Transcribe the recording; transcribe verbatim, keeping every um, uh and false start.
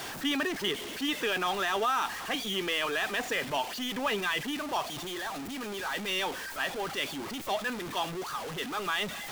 พี่ไม่ได้ผิดพี่เตือนน้องแล้วว่าให้อีเมลและเมสเสจบอกพี่ด้วยไงพี่ต้องบอกกี่ทีแล้วของพี่มันมีหลายเมลหลายโปรเจกต์อยู่ที่โต๊ะนั่นเป็นกองภูเขาเห็นบ้างไหม